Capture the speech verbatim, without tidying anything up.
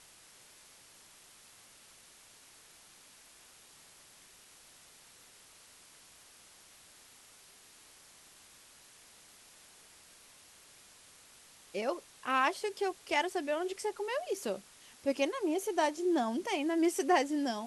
Eu acho que eu quero saber onde que você comeu isso. Porque na minha cidade não tem, na minha cidade não.